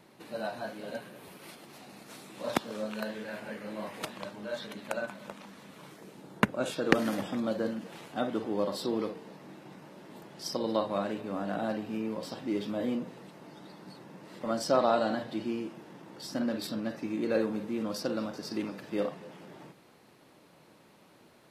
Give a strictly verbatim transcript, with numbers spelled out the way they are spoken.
فلا هادي له وأشهد أن لا إله إلا الله وحده لا شريك له وأشهد أن محمدا عبده ورسوله صلى الله عليه وعلى آله وصحبه أجمعين ومن سار على نهجه استنى بسنته إلى يوم الدين وسلم تسليما كثيرا.